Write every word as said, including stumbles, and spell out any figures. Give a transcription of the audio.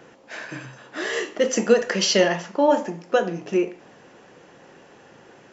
That's a good question. I forgot what's the what we played